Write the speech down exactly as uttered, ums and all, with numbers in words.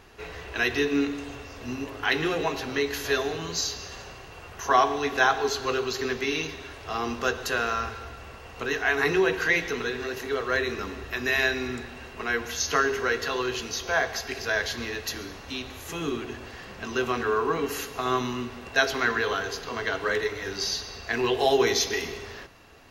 And I didn't, I knew I wanted to make films. Probably that was what it was going to be. Um, but, uh, but I, and I knew I'd create them, but I didn't really think about writing them. And then when I started to write television specs, because I actually needed to eat food and live under a roof, um, that's when I realized, oh my God, writing is, and will always be,